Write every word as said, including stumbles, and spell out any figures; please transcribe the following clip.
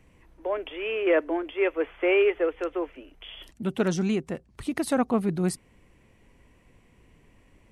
Bom dia, bom dia a vocês e aos seus ouvintes. Doutora Julita, por que, que a senhora convidou esse